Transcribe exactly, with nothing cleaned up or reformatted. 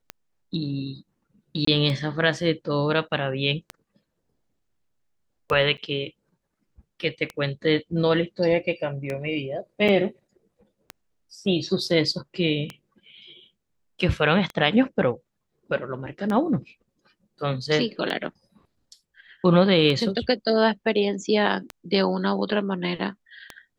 Y, y en esa frase de todo obra para bien, puede que, que te cuente no la historia que cambió mi vida, pero sí sucesos que, que fueron extraños, pero, pero lo marcan a uno. Entonces, Sí, claro. uno de Siento esos, que toda experiencia de una u otra manera